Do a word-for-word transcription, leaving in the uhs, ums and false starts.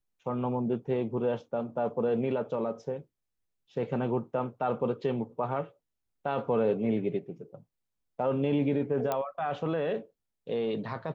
স্বর্ণ মন্দির থেকে ঘুরে আসতাম, তারপরে নীলাচল আছে সেখানে ঘুরতাম, তারপরে চেম্বুক পাহাড়, তারপরে নীলগিরিতে যেতাম। কারণ নীলগিরিতে যাওয়াটা আসলে এই ঢাকা